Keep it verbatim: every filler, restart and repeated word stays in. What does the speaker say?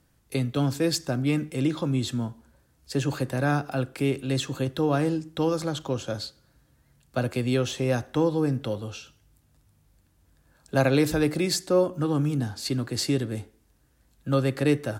Entonces también el Hijo mismo se sujetará al que le sujetó a él todas las cosas, para que Dios sea todo en todos. La realeza de Cristo no domina, sino que sirve, no decreta,